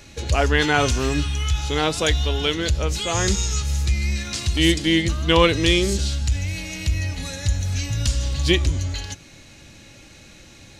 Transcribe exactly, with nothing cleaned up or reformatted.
I ran out of room, so now it's like the limit of time. Do you, do you know what it means? Do,